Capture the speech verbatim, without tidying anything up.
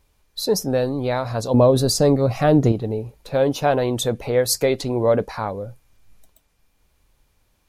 Since then, Yao has almost single-handedly turned China into a pair skating world power.